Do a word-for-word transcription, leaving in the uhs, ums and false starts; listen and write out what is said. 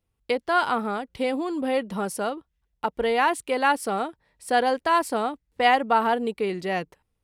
एतय अहाँ ठेहुन भरि धँसब आ प्रयास कयलासँ सरलतासँ पयर बाहर निकलि जायत।